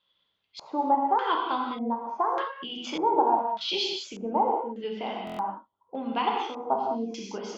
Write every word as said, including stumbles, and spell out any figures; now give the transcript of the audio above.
S umata, aṭṭan n nneqsa yettnal ɣer teqcict tesegmer tebdu terna, umbeɛd tleṭṭaf n yiseggasen.